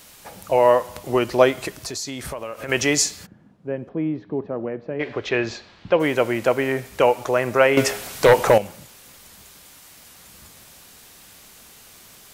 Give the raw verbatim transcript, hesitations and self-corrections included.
or would like to see further images, then please go to our website, which is w w w dot glenbride dot com.